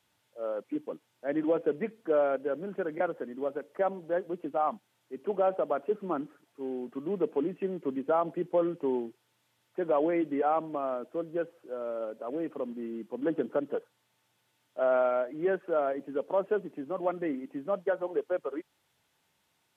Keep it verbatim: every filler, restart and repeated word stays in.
uh, people. And it was a big, uh, the military garrison, it was a camp that, which is armed. It took us about six months to, to do the policing, to disarm people, to take away the armed uh, soldiers uh, away from the population centers. Uh, yes, uh, it is a process. It is not one day. It is not just only paper.